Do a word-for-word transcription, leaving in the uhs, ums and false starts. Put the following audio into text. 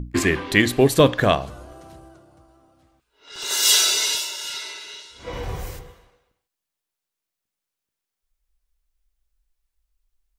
Visit T Sports dot com.